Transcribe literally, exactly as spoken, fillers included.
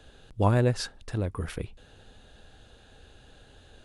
Wireless telegraphy.